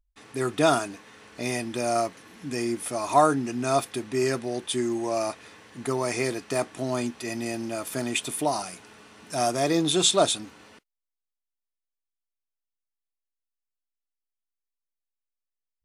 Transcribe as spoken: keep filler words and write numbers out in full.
they're done, and uh, they've uh, hardened enough to be able to uh, go ahead at that point and then uh, finish the fly. Uh, that ends this lesson.